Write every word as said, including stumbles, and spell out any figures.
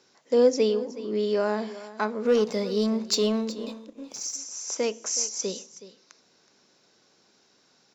Lucy will read in Gym six.